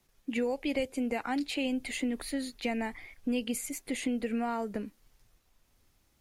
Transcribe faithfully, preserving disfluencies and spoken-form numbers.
Жооп иретинде анчейин түшүнүксүз жана негизсиз түшүндүрмө алдым.